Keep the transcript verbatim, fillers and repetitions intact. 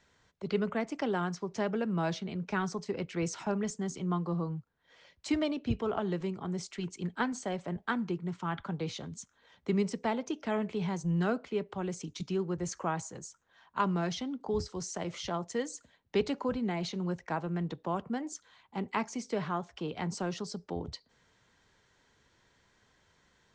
The Democratic Alliance will table a motion in council to address homelessness in Mangaung. Too many people are living on the streets in unsafe and undignified conditions. The municipality currently has no clear policy to deal with this crisis. Our motion calls for safe shelters, better coordination with government departments, and access to healthcare and social support.